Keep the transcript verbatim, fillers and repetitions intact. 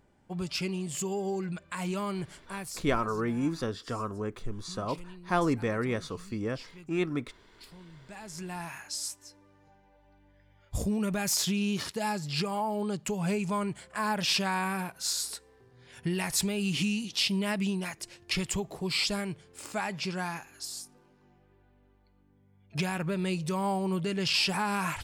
Keanu Reeves as John Wick himself, Halle Berry as Sophia, Ian Mc... خون بس ریخته از جان تو حیوان عرش است، لطمه هیچ نبیند که تو کشتن فجر است. گر به میدان و دل شهر